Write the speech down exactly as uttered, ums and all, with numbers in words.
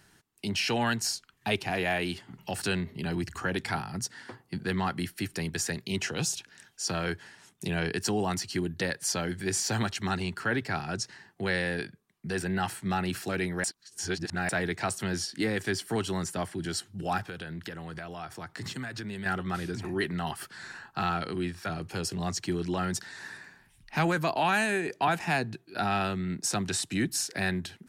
Insurance, aka often, you know, with credit cards, there might be fifteen percent interest. So, you know, it's all unsecured debt. So there's so much money in credit cards where there's enough money floating around to say to customers, yeah, if there's fraudulent stuff, we'll just wipe it and get on with our life. Like, could you imagine the amount of money that's written off uh, with uh, personal unsecured loans? However, I, I've had um, some disputes, and